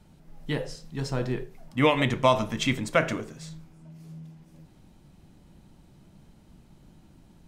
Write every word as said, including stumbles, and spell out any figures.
Yes, yes I do. You want me to bother the Chief Inspector with this?